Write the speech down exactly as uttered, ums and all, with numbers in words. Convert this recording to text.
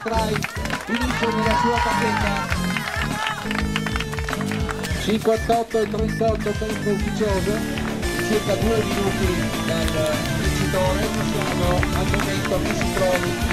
Finisce nella sua casetta. cinquantotto e trentotto per il Confizioso, circa due minuti dal vincitore. Siamo al momento che si trovi